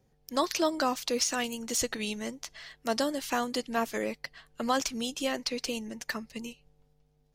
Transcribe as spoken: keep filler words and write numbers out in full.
Not long after signing this agreement, Madonna founded Maverick, a multimedia entertainment company.